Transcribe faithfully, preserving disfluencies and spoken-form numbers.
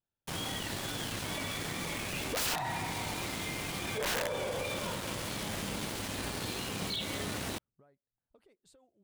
Right. Okay, so